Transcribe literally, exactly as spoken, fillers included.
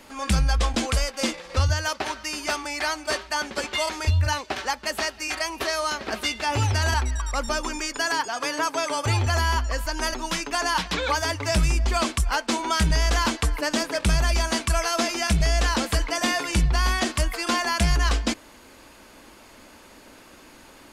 Montando con fulete, todas las putillas mirando el tanto y con mi clan, las que se tiren se van. Así que agítala, por fuego invítala, la verla a fuego bríncala, esa nalga ubícala, voy a darte bicho a tu manera. Se desespera y ya le entró la bellaquera, va a hacerte levitar encima de la arena.